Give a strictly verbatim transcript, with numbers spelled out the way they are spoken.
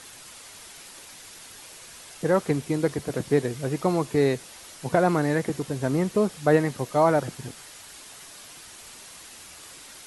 Creo que entiendo a qué te refieres. Así como que busca la manera que tus pensamientos vayan enfocados a la respiración.